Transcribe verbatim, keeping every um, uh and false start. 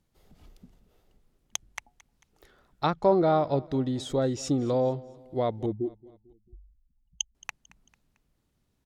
Akonga otuli suai sinlo wa bobo.